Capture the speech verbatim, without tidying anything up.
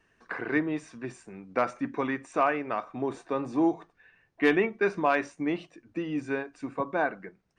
Krimis wissen, dass die Polizei nach Mustern sucht, gelingt es meist nicht, diese zu verbergen.